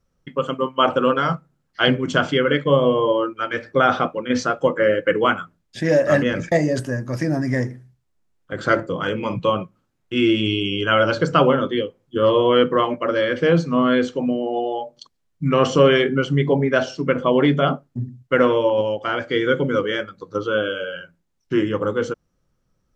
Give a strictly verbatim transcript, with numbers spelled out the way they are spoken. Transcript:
Y, por ejemplo, en Barcelona hay mucha fiebre con la mezcla japonesa co- eh, peruana Sí, el también. Nikkei este, cocina Nikkei. Exacto, hay un montón. Y la verdad es que está bueno, tío. Yo he probado un par de veces, no es como, no soy, no es mi comida súper favorita, pero cada vez que he ido he comido bien. Entonces, eh, sí, yo creo que es